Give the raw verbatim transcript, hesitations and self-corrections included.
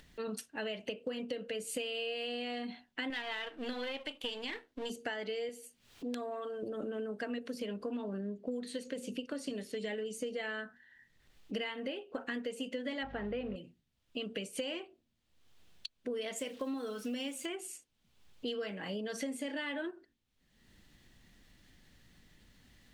A ver, te cuento, empecé a nadar no de pequeña. Mis padres no, no, no nunca me pusieron como un curso específico, sino esto ya lo hice ya grande, antecitos de la pandemia. Empecé, pude hacer como dos meses y bueno, ahí nos encerraron.